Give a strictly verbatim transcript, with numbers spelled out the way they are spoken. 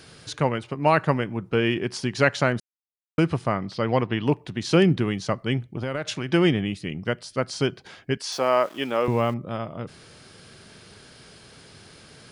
comments, but my comment would be it's the exact same super funds. They want to be looked to be seen doing something without actually doing anything. That's that's it. It's uh, you know um, uh,